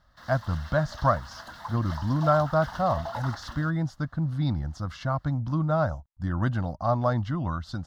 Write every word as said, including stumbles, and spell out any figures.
At the best price, go to Blue Nile dot com and experience the convenience of shopping Blue Nile, the original online jeweler since